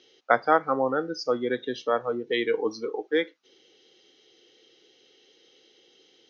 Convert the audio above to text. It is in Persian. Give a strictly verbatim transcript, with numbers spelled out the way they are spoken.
قطر همانند سایر کشورهای غیر عضو اوپک